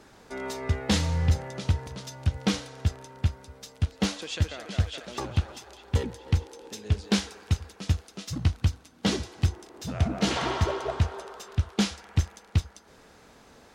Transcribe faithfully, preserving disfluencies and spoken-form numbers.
Deixa eu checar, deixa eu checar. Beleza.